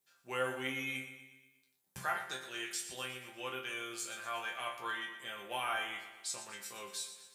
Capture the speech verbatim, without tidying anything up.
where we practically explain what it is and how they operate and why so many folks